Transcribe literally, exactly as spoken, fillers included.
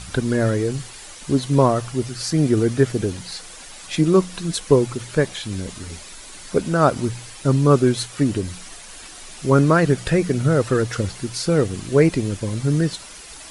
to Marian was marked with a singular diffidence. She looked and spoke affectionately, but not with a mother's freedom. One might have taken her for a trusted servant, waiting upon her mistress.